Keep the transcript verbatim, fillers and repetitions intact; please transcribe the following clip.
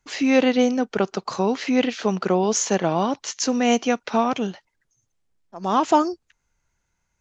Führerin und Protokollführer vom Grossen Rat zu Mediaparl? Am Anfang